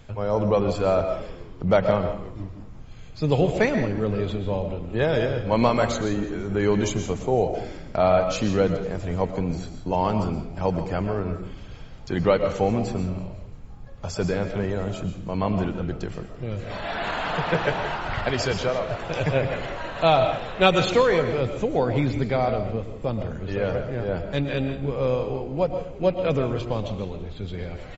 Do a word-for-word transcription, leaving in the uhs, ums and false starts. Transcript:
My older brother's uh, back home. So the whole family really is involved in it. Yeah, yeah. My mum actually, the audition for Thor, uh, she read Anthony Hopkins' lines and held the camera and did a great performance. And I said to Anthony, you know, should, my mum did it a bit different. Yeah. And he said, shut up. uh, now, the story of uh, Thor, he's the god of uh, thunder. Is yeah, that right? yeah, yeah. And, and uh, what, what other responsibilities does he have?